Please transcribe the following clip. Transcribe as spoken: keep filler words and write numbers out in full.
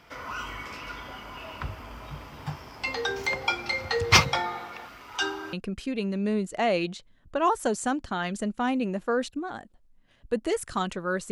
In computing the moon's age, but also sometimes in finding the first month. But this controversy